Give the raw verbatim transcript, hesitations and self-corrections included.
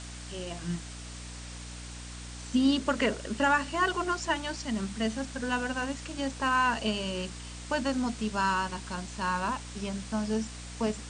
Eh, sí, porque trabajé algunos años en empresas, pero la verdad es que ya estaba eh, pues desmotivada, cansada, y entonces pues